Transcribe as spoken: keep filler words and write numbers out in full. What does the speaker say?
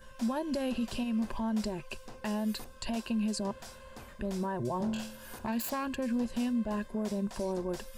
One day he came upon deck, and, taking his arm in my wand, I sauntered with him backward and forward,